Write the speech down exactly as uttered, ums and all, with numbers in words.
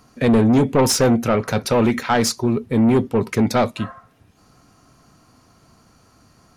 en el Newport Central Catholic High School en Newport, Kentucky.